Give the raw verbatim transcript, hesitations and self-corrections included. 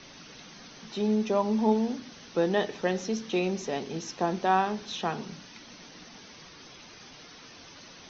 Jing Jun Hong, Bernard Francis James and Iskandar Shah.